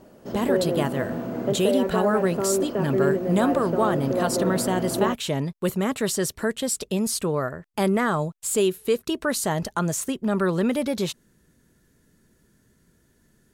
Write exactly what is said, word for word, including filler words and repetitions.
better together. J D Power ranks Sleep Number number one in customer satisfaction with mattresses purchased in-store. And now, save fifty percent on the Sleep Number limited edition.